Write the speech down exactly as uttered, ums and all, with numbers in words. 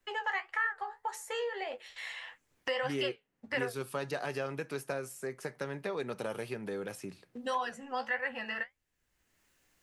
venga para acá, ¿cómo es posible? Pero es ¿Y, que, y pero eso fue allá, allá donde tú estás exactamente o en otra región de Brasil? no, es en otra región de Brasil.